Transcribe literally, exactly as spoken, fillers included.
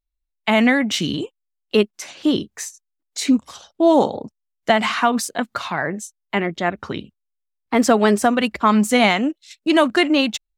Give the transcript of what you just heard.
energy it takes to hold that house of cards energetically. And so when somebody comes in, you know, good natured